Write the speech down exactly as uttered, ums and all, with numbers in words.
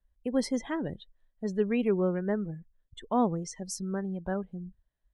It was his habit, as the reader will remember, to always have some money about him.